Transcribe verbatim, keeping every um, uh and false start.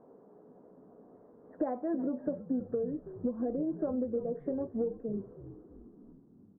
Scattered groups of people were hurrying from the direction of Woking.